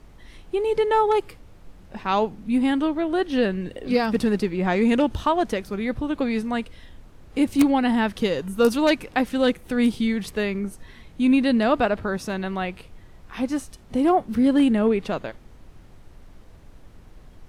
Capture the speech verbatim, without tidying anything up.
You need to know, like, how you handle religion yeah. between the two of you, how you handle politics, what are your political views, and, like, if you want to have kids. Those are, like, I feel like three huge things you need to know about a person, and, like, I just, they don't really know each other.